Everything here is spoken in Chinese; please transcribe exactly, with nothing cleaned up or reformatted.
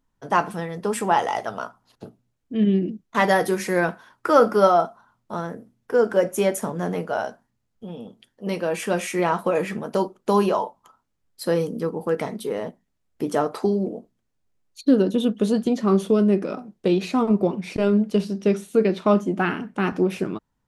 大部分人都是外来的嘛。嗯它的就是各个嗯各个阶层的那个嗯那个设施呀、或者什么都都有，所以你就不会感觉比较突兀。是的，就是不是经常说那个北上广深，就是这四个超级大大都市吗？